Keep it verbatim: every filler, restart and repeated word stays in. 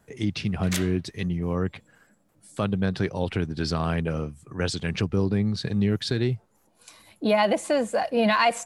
eighteen hundreds in New York fundamentally alter the design of residential buildings in New York City? Yeah, this is, you know, I